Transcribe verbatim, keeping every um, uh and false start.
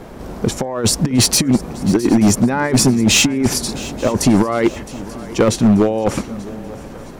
As far as these two, these knives and these sheaths, L T Wright, Justin Wolf,